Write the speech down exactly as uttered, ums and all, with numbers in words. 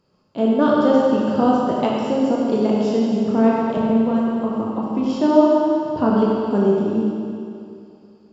and not just because the absence of election deprived everyone of an official public holiday.